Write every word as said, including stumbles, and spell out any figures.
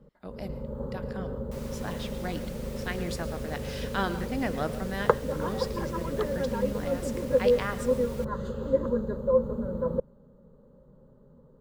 O N dot com slash write. Sign yourself up for that. Um, the thing I love from that the most is that in my first email I ask, I ask